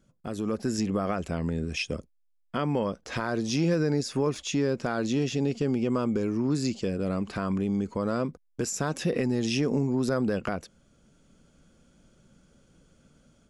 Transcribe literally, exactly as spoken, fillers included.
عضلات زیر بغل تمرینش داد. اما ترجیح دنیس ولف چیه؟ ترجیحش اینه که میگه من به روزی که دارم تمرین میکنم به سطح انرژی اون روزم دقت.